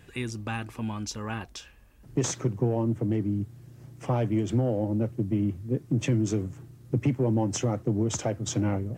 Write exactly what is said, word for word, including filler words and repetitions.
is bad for Montserrat. This could go on for maybe five years more, and that would be, in terms of the people of Montserrat, the worst type of scenario.